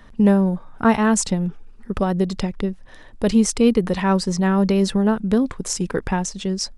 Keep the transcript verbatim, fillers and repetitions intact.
"No, I asked him," replied the detective, "but he stated that houses nowadays were not built with secret passages."